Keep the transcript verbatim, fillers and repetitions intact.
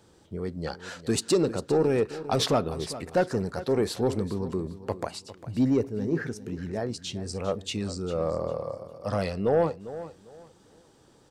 дня. То есть те, на которые аншлаговые спектакли, на которые сложно было бы попасть. Билеты на них распределялись через, через э, РайОНО